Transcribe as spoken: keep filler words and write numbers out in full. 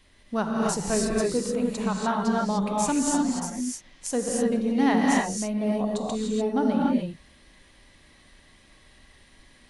Well, I suppose it's a good thing to have land in the market sometimes, so that the millionaires may know what to do with their money.